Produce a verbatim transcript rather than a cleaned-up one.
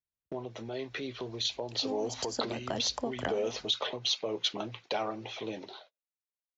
One of the main people responsible for Glebe's rebirth was club spokesman Darren Flynn.